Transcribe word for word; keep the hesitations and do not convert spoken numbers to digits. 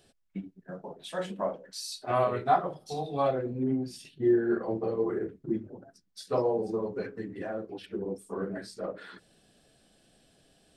the airport construction projects. Uh, not a whole lot of news here, although if we stall a little bit, maybe Adam will show up for next stuff.